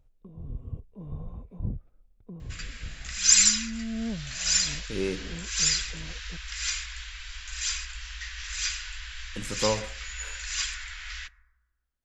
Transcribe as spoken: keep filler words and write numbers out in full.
ايه الفطار؟